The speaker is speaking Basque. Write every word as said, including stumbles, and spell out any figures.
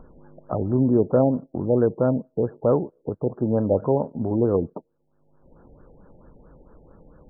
Aldundietan, udaletan ez dau etorkinendako bulegoik.